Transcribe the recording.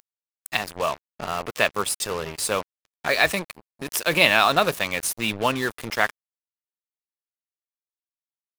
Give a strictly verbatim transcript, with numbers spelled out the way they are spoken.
as well, uh, with that versatility. So I, I think it's, again, another thing, it's the one year contract